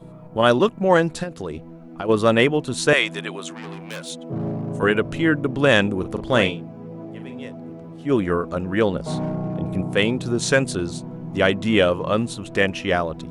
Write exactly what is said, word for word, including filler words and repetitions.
When I looked more intently, I was unable to say that it was really mist, for it appeared to blend with the plain, giving it a peculiar unrealness, and conveying to the senses the idea of unsubstantiality.